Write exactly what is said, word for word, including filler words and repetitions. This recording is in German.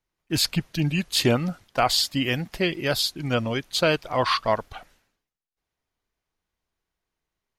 Es gibt Indizien, dass die Ente erst in der Neuzeit ausstarb.